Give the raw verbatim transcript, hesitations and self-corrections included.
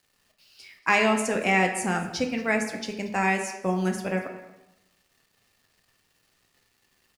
I also add some chicken breast or chicken thighs, boneless, whatever.